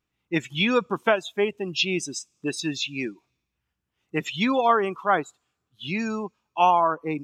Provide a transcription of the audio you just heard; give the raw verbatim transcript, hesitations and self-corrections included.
If you have professed faith in Jesus, this is you. If you are in Christ, you are a